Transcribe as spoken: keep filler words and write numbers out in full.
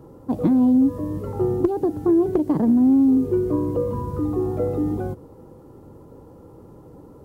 Ai ai nhớ tôi phái cái cả mà